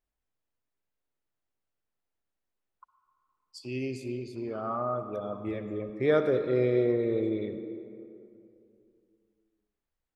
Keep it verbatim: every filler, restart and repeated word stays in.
Sí, sí, sí, ah, ya, bien, bien. Fíjate, eh,